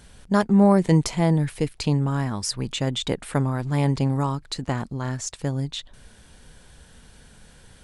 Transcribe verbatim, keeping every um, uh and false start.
Not more than ten or fifteen miles, we judged it from our landing rock to that last village.